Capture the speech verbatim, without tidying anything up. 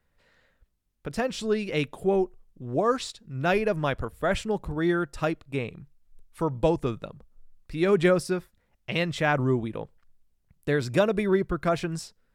Potentially a, quote, worst night of my professional career type game for both of them, P O. Joseph and Chad Ruhwedel. There's going to be repercussions.